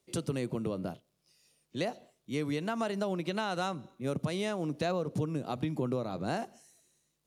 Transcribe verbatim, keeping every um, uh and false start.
துணையை கொண்டு வந்தார் இல்லையா? என்ன மாதிரி இருந்தால் உனக்கு என்ன அதான், நீ ஒரு பையன், உனக்கு தேவை ஒரு பொண்ணு அப்படின்னு கொண்டு வராமல்